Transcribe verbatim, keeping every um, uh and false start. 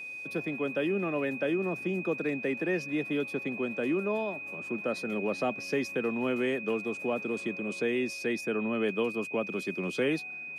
ocho cinco uno, noventa y uno, cinco treinta y tres, dieciocho cincuenta y uno. Consultas en el WhatsApp seis cero nueve, dos dos cuatro, siete uno seis, seis cero nueve, dos dos cuatro, siete uno seis.